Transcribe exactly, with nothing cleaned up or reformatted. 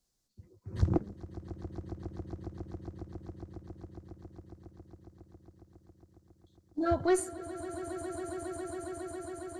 No, pues